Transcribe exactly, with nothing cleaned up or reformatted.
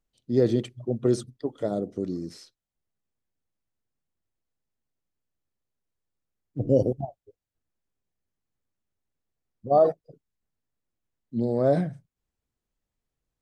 E a gente pagou um preço muito caro por isso. Vai, não é?